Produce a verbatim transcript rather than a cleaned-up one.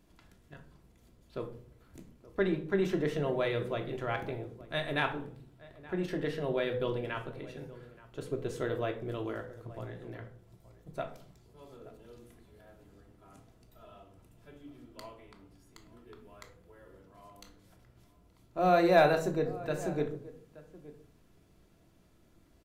Yeah. So pretty pretty traditional way of like interacting, an app, pretty traditional way of building an application, just with this sort of like middleware component in there. What's up? With all the nodes that you have in your Ringcon, um, how do you do logging to see who did what, where it went wrong? Uh, yeah, that's a good. That's uh, yeah, a good.